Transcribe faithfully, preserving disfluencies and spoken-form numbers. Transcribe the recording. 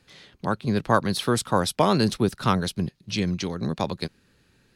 Marking the department's first correspondence with Congressman Jim Jordan, Republican.